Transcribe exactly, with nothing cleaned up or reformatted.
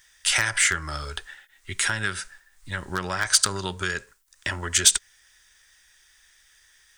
capture mode. You kind of, you know, relaxed a little bit and we're just